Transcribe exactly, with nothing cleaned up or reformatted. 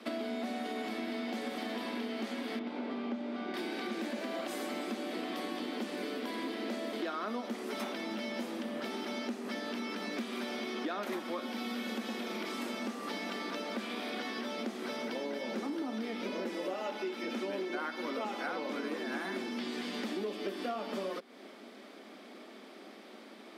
Piano. Piano che può... Oh, mamma mia che regolati che sono spettacolo, uno spettacolo, eh? Uno spettacolo.